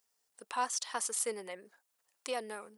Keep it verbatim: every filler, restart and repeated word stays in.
The past has a synonym, the unknown.